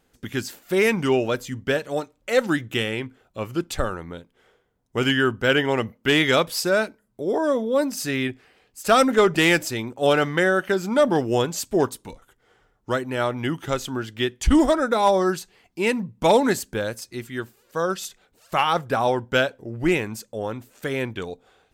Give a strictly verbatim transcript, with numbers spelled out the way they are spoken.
because FanDuel lets you bet on every game of the tournament. Whether you're betting on a big upset or a one seed, it's time to go dancing on America's number one sportsbook. Right now, new customers get two hundred dollars in bonus bets if your first five dollars bet wins on FanDuel.